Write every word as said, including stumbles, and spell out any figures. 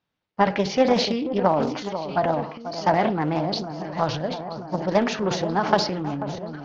Perquè si és així i vols, però, saber-ne més de coses, ho podem solucionar fàcilment.